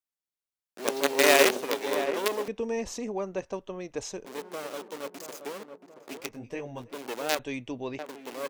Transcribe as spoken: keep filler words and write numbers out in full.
Todo lo que tú me decís, weón, de esta automatización y que te entrega un montón de datos y tú podís tomar